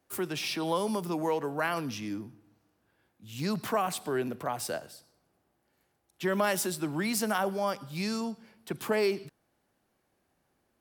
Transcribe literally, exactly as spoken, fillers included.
for the shalom of the world around you, you prosper in the process. Jeremiah says, the reason I want you to pray